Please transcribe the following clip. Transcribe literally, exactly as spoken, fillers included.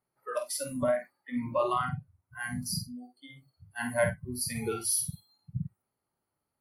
Production by Timbaland and Smokey and had two singles.